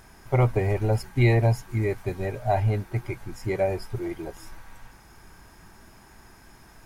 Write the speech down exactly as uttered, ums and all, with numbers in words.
proteger las piedras y detener a gente que quisiera destruirlas.